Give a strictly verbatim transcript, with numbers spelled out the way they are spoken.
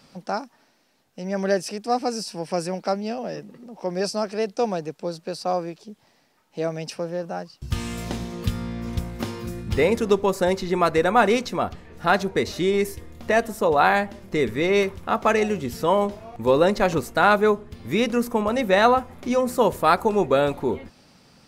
Tá? E minha mulher disse, o que tu vai fazer? Se vou fazer um caminhão. No começo não acreditou, mas depois o pessoal viu que realmente foi verdade. Dentro do poçante de madeira marítima, rádio P X, teto solar, T V, aparelho de som, volante ajustável, vidros com manivela e um sofá como banco.